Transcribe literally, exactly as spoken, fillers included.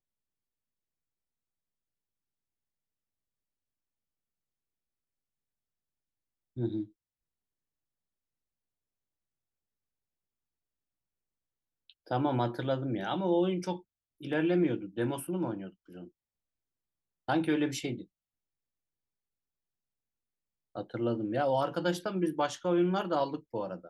Hı hı. Tamam, hatırladım ya. Ama o oyun çok ilerlemiyordu. Demosunu mu oynuyorduk biz onu? Sanki öyle bir şeydi. Hatırladım. Ya o arkadaştan biz başka oyunlar da aldık bu arada.